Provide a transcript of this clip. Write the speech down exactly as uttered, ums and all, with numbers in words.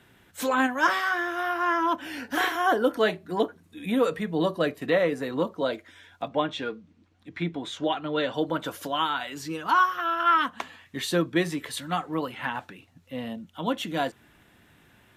flying around. Ah, it looked like, look, you know what people look like today is they look like a bunch of people swatting away a whole bunch of flies. You know, ah, you're so busy because they're not really happy. And I want you guys